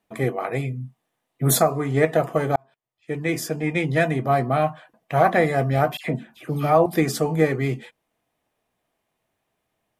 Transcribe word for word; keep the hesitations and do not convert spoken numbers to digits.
ခဲ့ပါတယ်။လူဆောင်ဝေရဲတပ်ဖွဲ့ကယနေ့စနေနေ့ညနေပိုင်းမှာဓာတ်ဒဏ်ရာများဖြင့်လူငါးဦးသေဆုံးခဲ့ပြီး